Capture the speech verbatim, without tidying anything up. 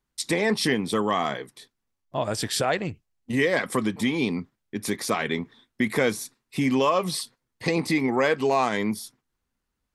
Stanchions arrived. Oh, that's exciting. Yeah, for the dean, it's exciting because he loves painting red lines